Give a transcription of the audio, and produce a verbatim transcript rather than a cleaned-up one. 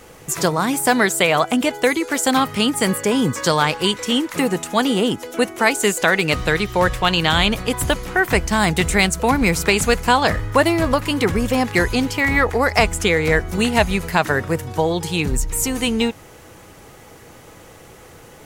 It's July summer sale and get thirty percent off paints and stains July eighteenth through the twenty-eighth. With prices starting at thirty-four twenty-nine, it's the perfect time to transform your space with color. Whether you're looking to revamp your interior or exterior, we have you covered with bold hues, soothing new